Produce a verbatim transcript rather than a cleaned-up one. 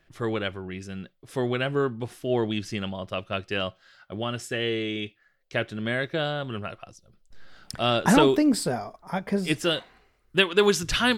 for whatever reason. For whenever before we've seen a Molotov cocktail. I want to say Captain America, but I'm not positive. Uh, I so don't think so. Cause... It's a there. There was a time